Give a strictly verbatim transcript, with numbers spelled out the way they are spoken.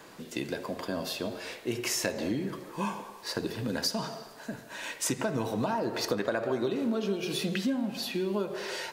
de la compréhension, et que ça dure, oh, ça devient menaçant. C'est pas normal, puisqu'on n'est pas là pour rigoler. Moi, je, je suis bien, je suis heureux.